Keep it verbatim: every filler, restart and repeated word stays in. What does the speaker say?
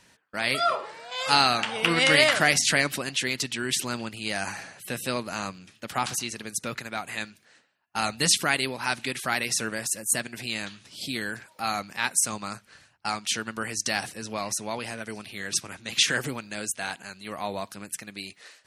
right? Um, yeah. Remembering Christ's triumphal entry into Jerusalem when he uh, fulfilled um, the prophecies that have been spoken about him. Um, this Friday, we'll have Good Friday service at seven p.m. here um, at Soma um, to remember his death as well. So while we have everyone here, I just want to make sure everyone knows that. And you're all welcome. It's going to be